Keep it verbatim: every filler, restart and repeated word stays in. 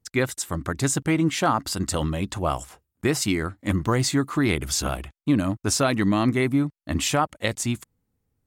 Gifts from participating shops until May twelfth. This year, embrace your creative side. You know, the side your mom gave you, and shop Etsy.